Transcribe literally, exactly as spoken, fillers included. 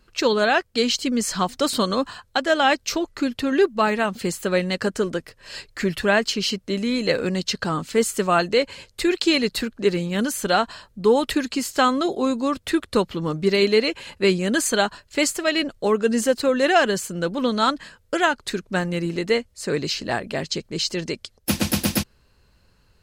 olarak geçtiğimiz hafta sonu Adelaide Çok Kültürlü Bayram Festivali'ne katıldık. Kültürel çeşitliliğiyle öne çıkan festivalde Türkiye'li Türklerin yanı sıra Doğu Türkistanlı Uygur Türk toplumu bireyleri ve yanı sıra festivalin organizatörleri arasında bulunan Irak Türkmenleriyle de söyleşiler gerçekleştirdik.